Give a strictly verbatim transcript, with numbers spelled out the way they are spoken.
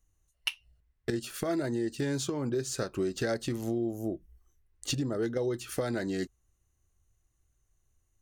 Ekifaananyi eky'ensonda essatu ekya kivuuvu kiri mabega w'ekifaananyi